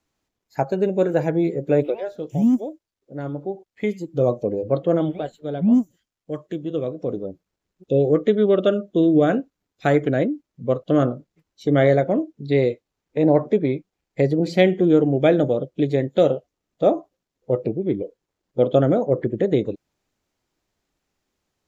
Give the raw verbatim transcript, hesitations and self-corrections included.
सात दिन पर जहाँ भी एप्लाई करिया सो ना हमको फीस दवा पड़ो बर्तमान हमको आसीगला ओटीपी दवा पड़ो तो ओटीपी बर्तमान टू वन फाइव नाइन बर्तमान सी मांगेला कौन जे N OTP has been send to your mobile number please enter the OTP below बर्तमान आम ओटीपी टे देदेल